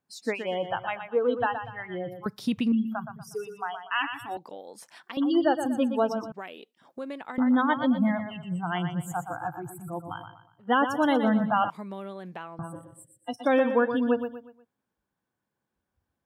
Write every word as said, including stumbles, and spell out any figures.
frustrated that my really bad periods were keeping me from pursuing my actual goals. I knew that something wasn't right. Women are not inherently designed to suffer every single month. That's when I learned about hormonal imbalances. I started working with